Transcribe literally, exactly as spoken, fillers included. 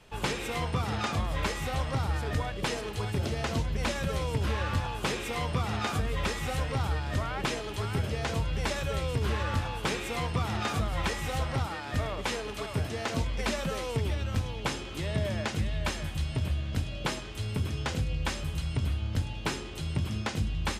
It's alright, it's alright. Say what? You're dealing with the ghetto, ghetto. Yeah, it's alright. Say it's alright. You're dealing with the ghetto, ghetto. Yeah, it's alright, it's alright. You're dealing with the ghetto, ghetto. Yeah.